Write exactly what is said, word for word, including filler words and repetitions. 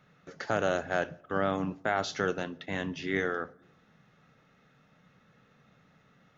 Calcutta had grown faster than Tangier.